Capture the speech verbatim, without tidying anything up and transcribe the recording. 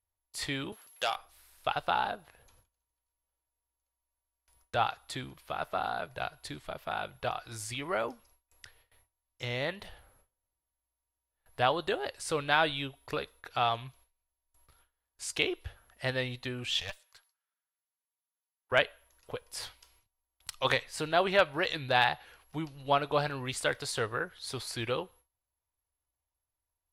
two dot five five dot two five five dot two five five dot zero, and that will do it. So now you click um, escape, and then you do shift right quit. Okay, so now we have written that we want to go ahead and restart the server. So sudo